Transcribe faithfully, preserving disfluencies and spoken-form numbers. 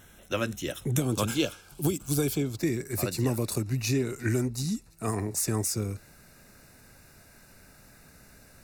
D'avant-hier. D'avant-hier. D'avant-hier. Oui, vous avez fait voter effectivement votre budget lundi en séance